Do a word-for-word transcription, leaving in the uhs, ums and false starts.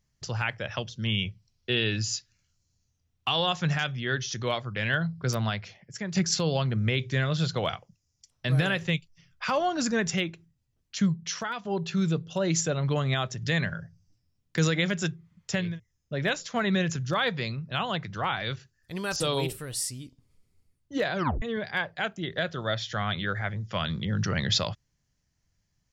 hack that helps me is I'll often have the urge to go out for dinner because I'm like, it's going to take so long to make dinner. Let's just go out. And right. then I think, how long is it going to take to travel to the place that I'm going out to dinner? Because like if it's a ten minute, like that's twenty minutes of driving, and I don't like to drive. And you might have so, to wait for a seat. Yeah, and you're at, at the at the restaurant, you're having fun, you're enjoying yourself.